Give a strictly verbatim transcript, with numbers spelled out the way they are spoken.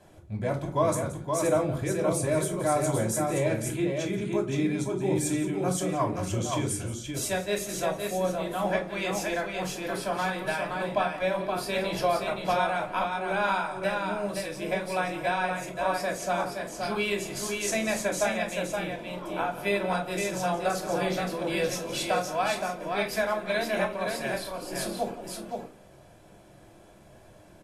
Humberto Costa será um retrocesso caso o S T F retire poderes do Conselho Nacional de Justiça. Se a decisão for de não reconhecer a constitucionalidade do papel do C N J para apurar denúncias, irregularidades e processar juízes sem necessariamente haver uma decisão das corregedorias estaduais, eu creio que será um grande retrocesso. Isso por